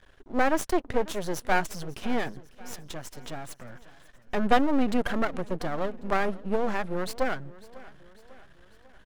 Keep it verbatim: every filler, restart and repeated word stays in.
"Let us take pictures as fast as we can," suggested Jasper. "And then when we do come up with Adela, why, you'll have yours done."